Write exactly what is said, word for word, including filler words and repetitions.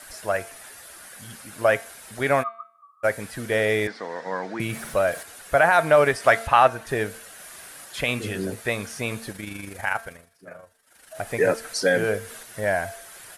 It's like, like we don't like in two days or, or a week, but but I have noticed like positive changes mm-hmm. and things seem to be happening. So I think yep, that's same. good. Yeah.